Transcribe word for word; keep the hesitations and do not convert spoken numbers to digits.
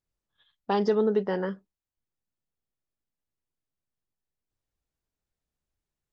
Bence bunu bir dene.